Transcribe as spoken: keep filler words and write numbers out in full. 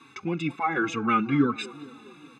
twenty fires around New York City.